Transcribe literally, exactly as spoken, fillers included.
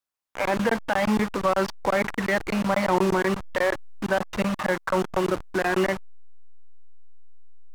At the time it was quite clear in my own mind that the thing had come from the planet